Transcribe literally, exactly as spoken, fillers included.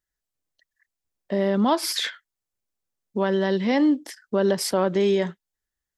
آه، مصر ولا الهند ولا السعودية؟